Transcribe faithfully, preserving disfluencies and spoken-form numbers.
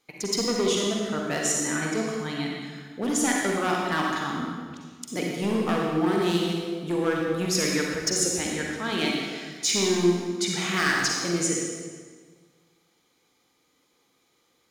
connected to the vision, the purpose, and the ideal client, what is that overall outcome that you are wanting your user, your participant, your client to, to have? And is it